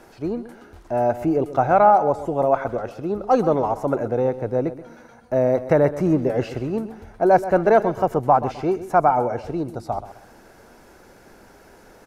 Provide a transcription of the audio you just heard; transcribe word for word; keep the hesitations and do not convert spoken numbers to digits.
وعشرين، في القاهرة والصغرى واحد وعشرين، أيضا العاصمة الإدارية كذلك ثلاثين عشرين، الإسكندرية تنخفض بعض الشيء سبعة وعشرين تسعة.